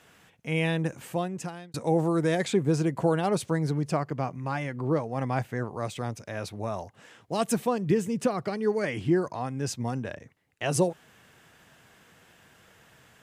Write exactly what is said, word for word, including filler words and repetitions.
and fun times over. They actually visited Coronado Springs, and we talk about Maya Grill, one of my favorite restaurants as well. Lots of fun Disney talk on your way here on this Monday. As always,